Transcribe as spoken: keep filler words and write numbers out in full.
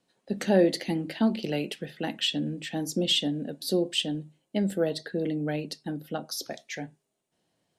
The code can calculate reflection, transmission, absorption, infrared cooling rate, and flux spectra.